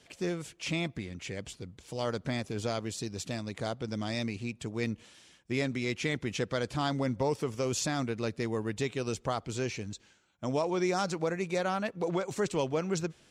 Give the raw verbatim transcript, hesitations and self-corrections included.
championships. The Florida Panthers, obviously, the Stanley Cup, and the Miami Heat to win the N B A championship at a time when both of those sounded like they were ridiculous propositions. And what were the odds? What did he get on it? First of all, when was the